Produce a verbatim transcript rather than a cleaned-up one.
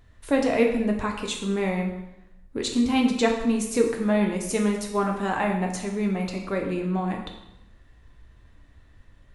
Freda opened the package from Miriam, which contained a Japanese silk kimono similar to one of her own that her room made her greatly admired.